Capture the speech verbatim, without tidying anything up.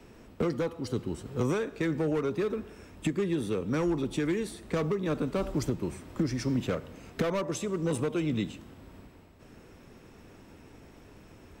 është datë kushtetuese. Dhe kemi pohore tjetër që K G Z me urdhë të qeverisë ka bërë një atentat kushtetues. Ky është shumë i qartë. Ka marrë përshtypjen të mos zbatojë një ligj.